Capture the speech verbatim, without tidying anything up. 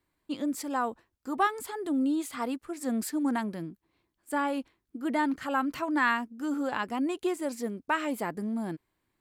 ओनसोलाव गोबां सान्दुंनि सारिफोरजों सोमोनांदों, जाय गोदान खालामथावना गोहो आगाननि गेजेरजों बाहायजादोंमोन।